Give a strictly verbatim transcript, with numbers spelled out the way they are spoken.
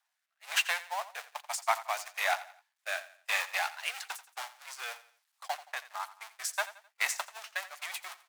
eingestellt worden. Das war quasi der, der, der Eintrittspunkt in diese Content-Marketing-Liste. Er ist dann umgestellt auf YouTube